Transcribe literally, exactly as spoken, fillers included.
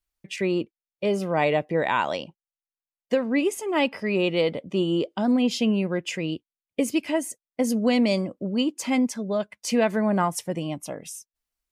retreat is right up your alley. The reason I created the Unleashing You retreat is because as women, we tend to look to everyone else for the answers.